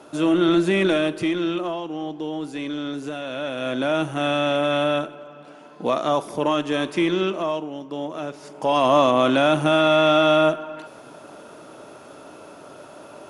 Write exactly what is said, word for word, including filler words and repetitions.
زلزلت الأرض زلزالها وأخرجت الأرض أثقالها